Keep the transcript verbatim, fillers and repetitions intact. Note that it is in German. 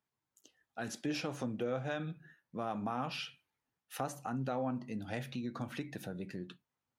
Als Bischof von Durham war Marsh fast andauernd in heftige Konflikte verwickelt.